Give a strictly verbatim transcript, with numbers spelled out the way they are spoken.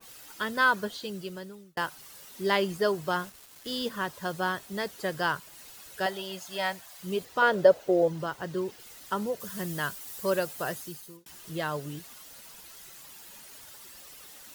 ꯑꯅꯥꯕꯁꯤꯡꯒꯤ ꯃꯅꯨꯡꯗ ꯂꯥꯏꯖꯧꯕ, ꯏ ꯍꯥꯊꯕ ꯅꯠꯇ꯭ꯔꯒ ꯀꯂꯦꯖꯤꯌꯟ ꯃꯤꯠꯄꯥꯟꯗ ꯄꯣꯝꯕ ꯑꯗꯨ ꯑꯃꯨꯛ ꯍꯟꯅ ꯊꯣꯔꯛꯄ ꯑꯁꯤꯁꯨ ꯌꯥꯎꯢ꯫